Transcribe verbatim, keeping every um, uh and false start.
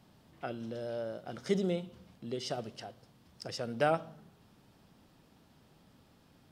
الخدمة لشعب تشاد عشان ده